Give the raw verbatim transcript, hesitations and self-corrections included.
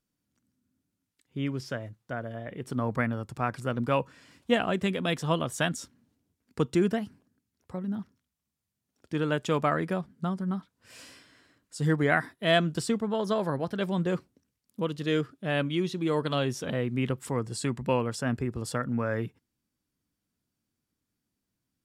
He was saying that uh, it's a no-brainer that the Packers let him go. Yeah, I think it makes a whole lot of sense. But do they? Probably not. Do they let Joe Barry go? No, they're not. So here we are. Um, the Super Bowl's over. What did everyone do? What did you do? Um, usually we organise a meetup for the Super Bowl or send people a certain way.